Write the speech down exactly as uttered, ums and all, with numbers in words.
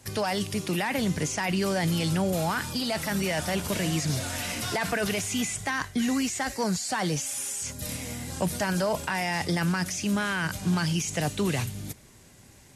Actual titular, el empresario Daniel Noboa, y la candidata del correísmo, la progresista Luisa González, optando a la máxima magistratura.